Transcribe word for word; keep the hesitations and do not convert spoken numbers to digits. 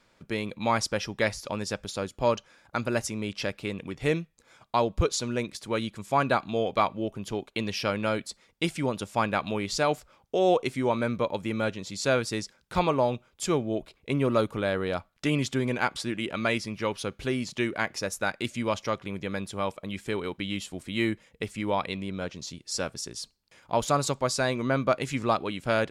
for being my special guest on this episode's pod and for letting me check in with him. I will put some links to where you can find out more about Walk and Talk in the show notes if you want to find out more yourself, or if you are a member of the emergency services, come along to a walk in your local area. Dean is doing an absolutely amazing job, so please do access that if you are struggling with your mental health and you feel it will be useful for you if you are in the emergency services. I'll sign us off by saying, remember, if you've liked what you've heard,